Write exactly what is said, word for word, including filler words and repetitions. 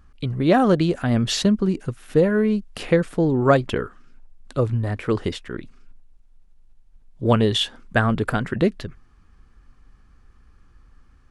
In reality, I am simply a very careful writer of natural history. One is bound to contradict him.